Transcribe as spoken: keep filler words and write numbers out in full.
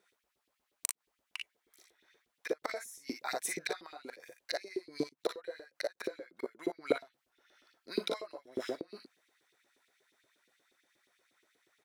Teƒe si ati dama le eye nyi tɔ ɖe ete le gbe ɖum la, ŋdɔ nɔ ŋuŋum.